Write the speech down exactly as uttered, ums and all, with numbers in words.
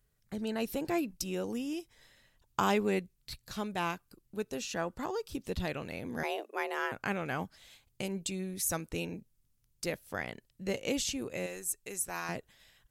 I mean, I think ideally I would come back with the show, probably keep the title name, right? Why not? I don't know. And do something different. The issue is, is that